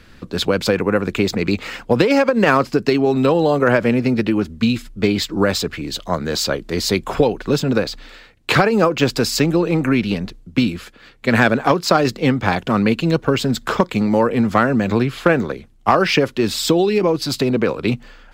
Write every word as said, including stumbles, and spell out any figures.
this website or whatever the case may be. Well, they have announced that they will no longer have anything to do with beef-based recipes on this site. They say, quote, listen to this, cutting out just a single ingredient, beef, can have an outsized impact on making a person's cooking more environmentally friendly. Our shift is solely about sustainability.